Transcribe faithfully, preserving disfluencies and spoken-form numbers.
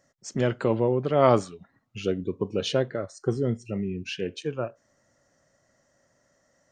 Zmiarkował od razu, rzekł do Podlasiaka, wskazując ramieniem przyjaciela.